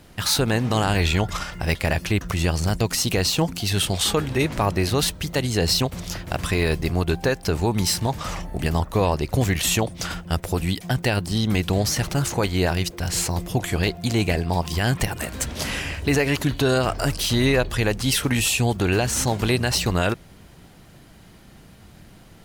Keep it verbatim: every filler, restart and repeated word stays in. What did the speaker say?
Semaine dans la région, avec à la clé plusieurs intoxications qui se sont soldées par des hospitalisations après des maux de tête, vomissements ou bien encore des convulsions. Un produit interdit mais dont certains foyers arrivent à s'en procurer illégalement via Internet. Les agriculteurs inquiets après la dissolution de l'Assemblée nationale.